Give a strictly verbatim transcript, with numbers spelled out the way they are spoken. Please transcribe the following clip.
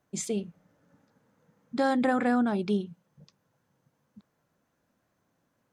สิเดินเร็วๆหน่อยดิ